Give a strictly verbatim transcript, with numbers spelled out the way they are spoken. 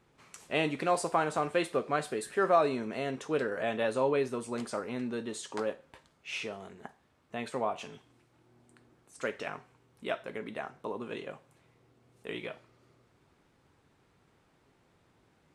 And you can also find us on Facebook, MySpace, Pure Volume, and Twitter. And as always, those links are in the description. Thanks for watching. Straight down. Yep, they're going to be down below the video. There you go.